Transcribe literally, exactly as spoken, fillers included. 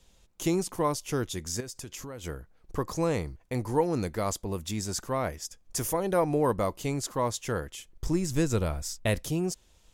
King's Cross Church exists to treasure, proclaim, and grow in the gospel of Jesus Christ. To find out more about King's Cross Church, please visit us at King's